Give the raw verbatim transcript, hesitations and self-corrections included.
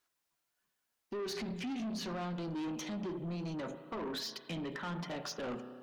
There is confusion surrounding the intended meaning of host in the context of